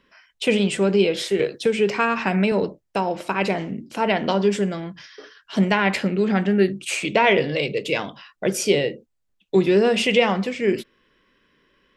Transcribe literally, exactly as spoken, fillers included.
确实你说的也是，就是它还没有到发展发展到就是能很大程度上真的取代人类的这样，而且我觉得是这样，就是